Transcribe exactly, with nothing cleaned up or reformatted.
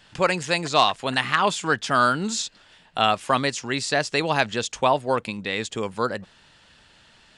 putting things off. When the House returns uh, from its recess, they will have just twelve working days to avert a